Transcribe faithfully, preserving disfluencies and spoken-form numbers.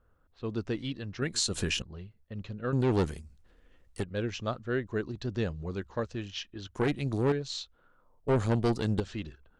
so that they eat and drink sufficiently, and can earn their living. It matters not very greatly to them whether Carthage is great and glorious, or humbled and defeated.